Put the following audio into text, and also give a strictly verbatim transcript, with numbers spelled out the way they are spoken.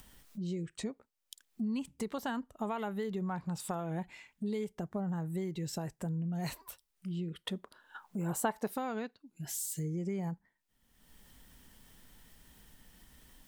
YouTube. nittio procent av alla videomarknadsförare litar på den här videosajten nummer ett, YouTube. Och jag har sagt det förut och jag säger det igen.